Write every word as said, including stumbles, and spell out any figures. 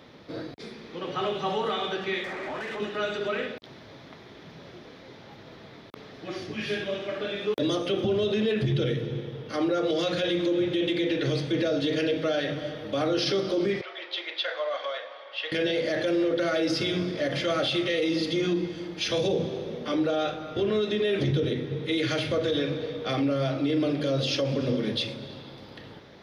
কোনো ভালো খবর আমাদেরকে অনেক অনুপ্রাণিত করে। মাত্র পনেরো দিনের ভিতরে আমরা মহাখালী কোভিড ডেডিকেটেড হসপিটাল, যেখানে প্রায় বারোশো কোভিড রোগীর চিকিৎসা করা হয়, সেখানে একান্নটা আইসিইউ, একশো আশিটা এইচডিইউ সহ আমরা পনেরো দিনের ভিতরে এই হাসপাতালের আমরা নির্মাণ কাজ সম্পন্ন করেছি।